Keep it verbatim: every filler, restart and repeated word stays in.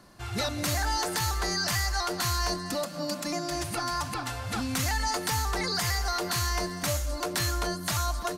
ये मेरा सा मिलेगा ना इसको दिल साफ, मेरा सा मिलेगा ना इसको दिल साफ।